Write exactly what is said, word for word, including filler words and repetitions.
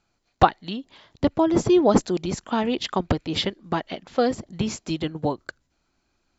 Partly, the policy was to discourage competition but at first this didn't work.